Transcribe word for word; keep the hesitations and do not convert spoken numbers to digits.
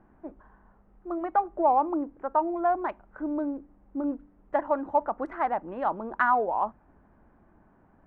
มึงไม่ต้องกลัวว่ามึงจะต้องเริ่มใหม่คือมึงมึงจะทนคบกับผู้ชายแบบนี้หรอมึงเอาเหรอ